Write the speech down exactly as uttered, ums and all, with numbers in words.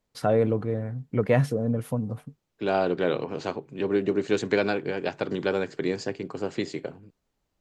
sabe lo que, lo que hace en el fondo. Claro, claro. O sea, yo, pre- yo prefiero siempre ganar, gastar mi plata en experiencias que en cosas físicas.